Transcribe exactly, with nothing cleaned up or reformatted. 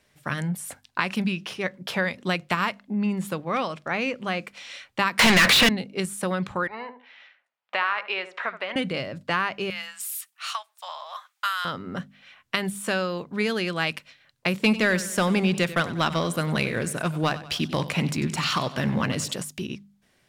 friends. I can be caring, like that means the world, right? Like that connection is so important. That is preventative. That is helpful. Um, and so really like, I think there are so many different levels and layers of what people can do to help. And one is just be